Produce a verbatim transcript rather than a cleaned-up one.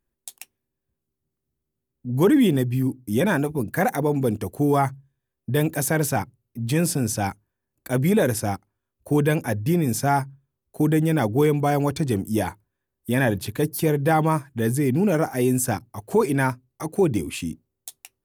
Gurbi na biyu yana nufin kar a bambanta kowa don ƙasarsa, jinsinsa, ƙabilarsa, ko don addininsa ko don yana goyon bayan wata jam'iyya. Yana da cikakkiyar dama da zai nuna ra'ayinsa a ko'ina a koda yaushe.